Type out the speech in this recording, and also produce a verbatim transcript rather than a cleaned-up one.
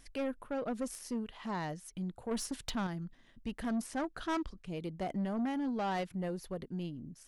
scarecrow of a suit has, in course of time, become so complicated that no man alive knows what it means.